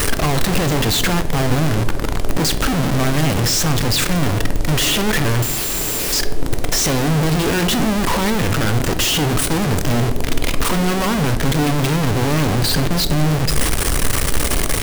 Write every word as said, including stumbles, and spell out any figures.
altogether distraught by woe, was prudent Marnay sought his friend, and showed her, saying that he urgently required of her that she would flee with him, for no longer could he endure the woes of his youth.